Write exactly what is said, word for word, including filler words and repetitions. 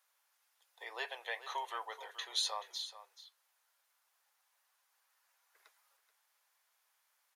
They live in Vancouver with their two sons.